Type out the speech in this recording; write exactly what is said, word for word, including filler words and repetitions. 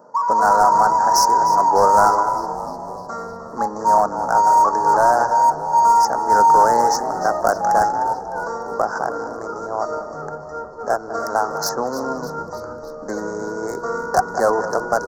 pengalaman hasil ngebolang minion. Alhamdulillah sambil goes mendapatkan bahan minion dan langsung di tak jauh tempat